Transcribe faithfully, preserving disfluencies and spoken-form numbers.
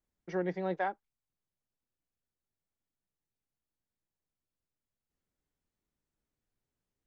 or anything like that?